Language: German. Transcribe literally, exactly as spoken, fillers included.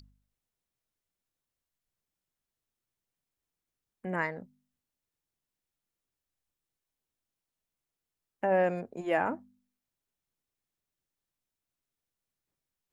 Nein. Ähm, ja.